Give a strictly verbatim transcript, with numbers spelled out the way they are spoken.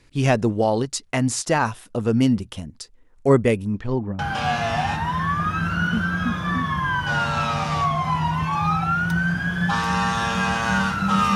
He had the wallet and staff of a mendicant, or begging pilgrim.